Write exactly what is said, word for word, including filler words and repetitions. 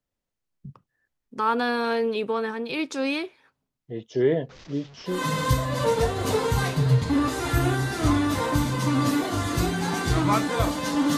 나는 이번에 한 일주일? 일주일? 일주, 맞아.